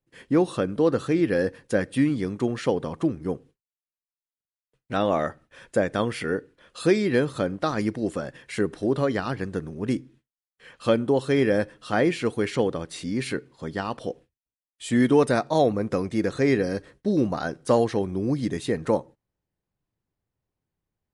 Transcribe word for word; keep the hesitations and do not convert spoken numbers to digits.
有很多的黑人在军营中受到重用。然而，在当时，黑人很大一部分是葡萄牙人的奴隶，很多黑人还是会受到歧视和压迫。许多在澳门等地的黑人不满遭受奴役的现状，